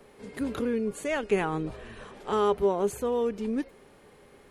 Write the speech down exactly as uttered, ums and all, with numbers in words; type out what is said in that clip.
Grün sehr gern, aber so die Mütter